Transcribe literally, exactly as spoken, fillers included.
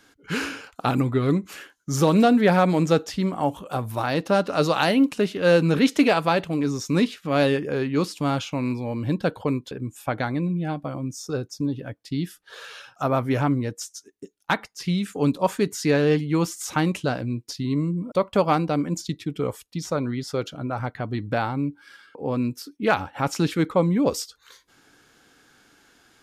Arno Görgen. Sondern wir haben unser Team auch erweitert. Also eigentlich äh, eine richtige Erweiterung ist es nicht, weil äh, Just war schon so im Hintergrund im vergangenen Jahr bei uns äh, ziemlich aktiv. Aber wir haben jetzt aktiv und offiziell Just Zeintler im Team, Doktorand am Institute of Design Research an der H K B Bern. Und ja, herzlich willkommen, Just.